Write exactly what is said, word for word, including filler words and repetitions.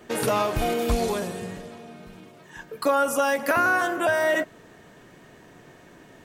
Cause I can't wait.